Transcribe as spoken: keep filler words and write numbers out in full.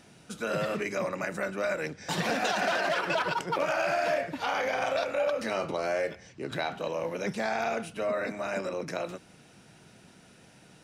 To be going to my friend's wedding. Wait, I got a new complaint. You crapped all over the couch during my little cousin.